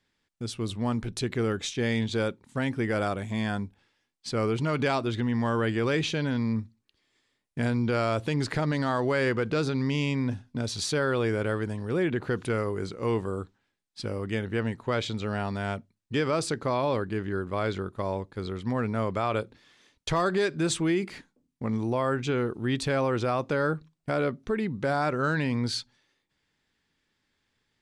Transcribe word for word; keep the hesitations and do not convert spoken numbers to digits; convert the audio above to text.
This was one particular exchange that frankly got out of hand. So there's no doubt there's going to be more regulation and and uh, things coming our way, but it doesn't mean necessarily that everything related to crypto is over. So again, if you have any questions around that, give us a call or give your advisor a call because there's more to know about it. Target this week, one of the larger retailers out there, had a pretty bad earnings.